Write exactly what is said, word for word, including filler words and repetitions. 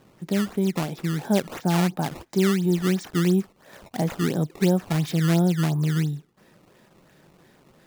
They say that he heard sound but still uses belief as he appears functional normally.